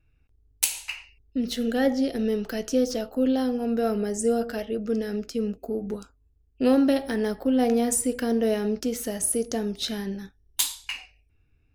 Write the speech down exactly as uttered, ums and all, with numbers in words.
Mchungaji amemkatia chakula ng'ombe wa maziwa karibu na mti mkubwa. Ng'ombe anakula nyasi kando ya mti saa sita mchana.